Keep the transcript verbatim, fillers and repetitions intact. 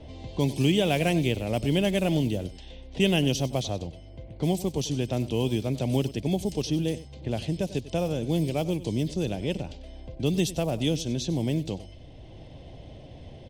Concluía la Gran Guerra, la Primera Guerra Mundial. Cien años han pasado. ¿Cómo fue posible tanto odio, tanta muerte? ¿Cómo fue posible que la gente aceptara de buen grado el comienzo de la guerra? ¿Dónde estaba Dios en ese momento?